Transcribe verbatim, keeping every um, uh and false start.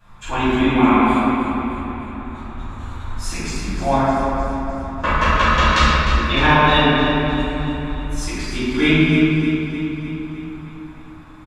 twenty-three miles, sixty-four, if you have them, sixty-three,